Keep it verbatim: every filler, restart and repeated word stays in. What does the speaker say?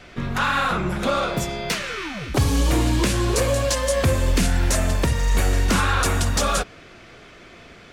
I'm hooked.